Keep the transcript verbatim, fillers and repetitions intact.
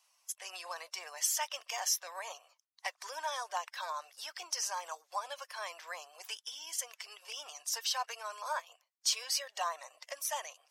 thing you want to do is second-guess the ring. At Blue Nile dot com, you can design a one-of-a-kind ring with the ease and convenience of shopping online. Choose your diamond and setting.